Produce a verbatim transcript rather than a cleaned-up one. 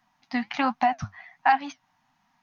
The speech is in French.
de Cléopâtre, Aristote